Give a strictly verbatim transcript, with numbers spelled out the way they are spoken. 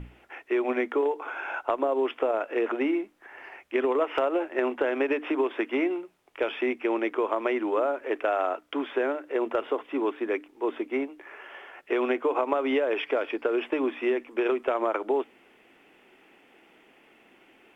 eguneko hamabosta erdi, gero Lazal, eunta emeretzi bozekin, Kasik euneko hamairua, eta Tuzen, eunta sortzi bozekin, euneko hamabia eskaz, eta beste guziek berroita hamar boz.